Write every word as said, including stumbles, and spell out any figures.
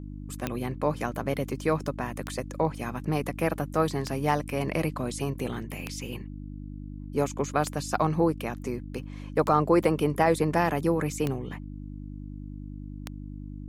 Keskustelujen pohjalta vedetyt johtopäätökset ohjaavat meitä kerta toisensa jälkeen erikoisiin tilanteisiin. Joskus vastassa on huikea tyyppi, joka on kuitenkin täysin väärä juuri sinulle.